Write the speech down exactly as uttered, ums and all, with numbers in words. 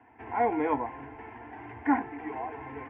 还有没有吧？干！